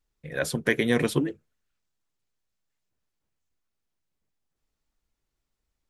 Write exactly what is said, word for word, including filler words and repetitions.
¿Me das un pequeño resumen?